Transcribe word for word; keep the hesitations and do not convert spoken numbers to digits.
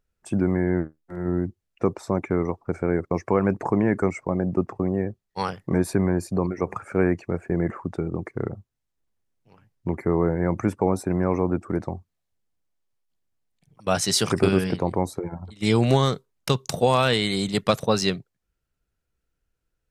partie de mes euh, top cinq euh, joueurs préférés. Enfin, je pourrais le mettre premier comme je pourrais mettre d'autres premiers. Ouais, Mais c'est mes- c'est dans mes joueurs préférés qui m'a fait aimer le foot. euh, Donc, euh, ouais. donc euh, ouais. Et en plus, pour moi, c'est le meilleur joueur de tous les temps. Bah, c'est Je sûr sais pas toi ce que que t'en penses. euh. il est au moins top trois et il est pas troisième.